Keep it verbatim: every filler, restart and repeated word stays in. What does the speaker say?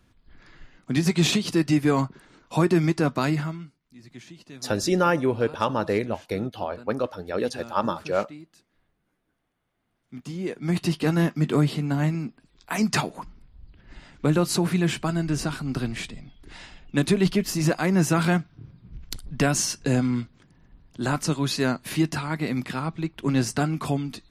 Und diese Geschichte, die wir heute mit dabei haben, diese Geschichte， 陳師奶要去跑馬地落景台，揾個朋友一齊打麻雀。Die möchte ich gerne mit euch hinein eintauchen, weil dort so viele spannende Sachen drinstehen. Natürlich gibt es diese eine Sache, dass ähm, Lazarus ja vier Tage im Grab liegt und es dann kommt